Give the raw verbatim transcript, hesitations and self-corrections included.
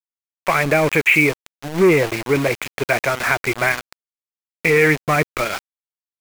Find out if she is really related to that unhappy man. Here is my purse.